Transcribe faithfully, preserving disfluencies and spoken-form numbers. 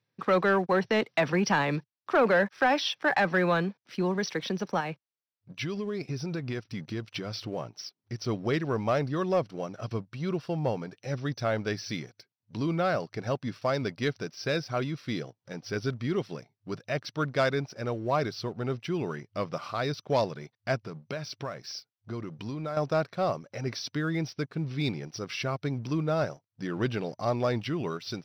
Kroger, worth it every time. Kroger, fresh for everyone. Fuel restrictions apply. Jewelry isn't a gift you give just once. It's a way to remind your loved one of a beautiful moment every time they see it. Blue Nile can help you find the gift that says how you feel and says it beautifully, with expert guidance and a wide assortment of jewelry of the highest quality at the best price. Go to Blue Nile dot com and experience the convenience of shopping Blue Nile, the original online jeweler since